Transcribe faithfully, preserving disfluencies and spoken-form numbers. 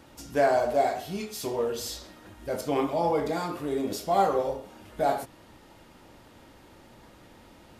that, that heat source that's going all the way down, creating a spiral back